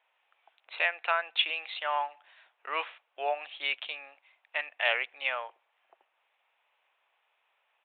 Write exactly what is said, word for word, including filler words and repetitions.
Sam Tan Ching Seong, Ruth Wong Hie King, and Eric Neo.